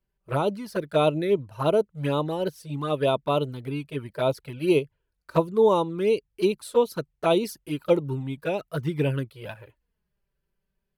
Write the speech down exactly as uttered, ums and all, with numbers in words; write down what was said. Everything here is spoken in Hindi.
राज्य सरकार ने भारत म्यांमार सीमा व्यापार नगरी के विकास के लिए खवनुआम में एक सौ सत्ताईस एकड़ भूमि का अधिग्रहण किया है।